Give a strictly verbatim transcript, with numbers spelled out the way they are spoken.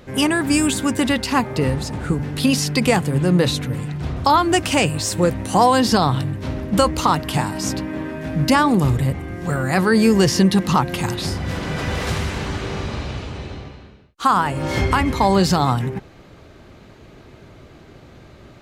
Interviews with the detectives who pieced together the mystery. On the Case with Paul Azan, the podcast. Download it wherever you listen to podcasts. Hi, I'm Paul Azan.